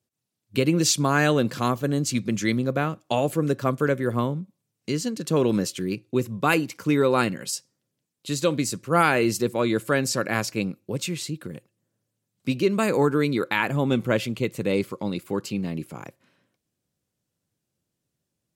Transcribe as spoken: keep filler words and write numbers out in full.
Getting the smile and confidence you've been dreaming about, all from the comfort of your home, isn't a total mystery with Byte clear aligners. Just don't be surprised if all your friends start asking, what's your secret? Begin by ordering your at-home impression kit today for only fourteen ninety-five dollars.